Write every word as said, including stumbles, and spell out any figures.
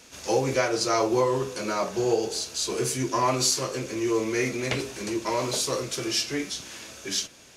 All we got is our word and our balls. So if you honest something and you're a made nigga and you honest something to the streets, it's